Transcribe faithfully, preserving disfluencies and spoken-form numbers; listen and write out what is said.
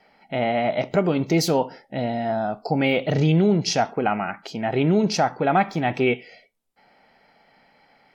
Eh, è proprio inteso eh, come rinuncia a quella macchina, rinuncia a quella macchina che